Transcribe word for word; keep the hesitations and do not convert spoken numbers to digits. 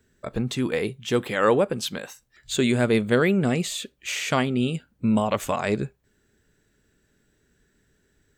weapon to a Jokera weaponsmith. So you have a very nice, shiny, modified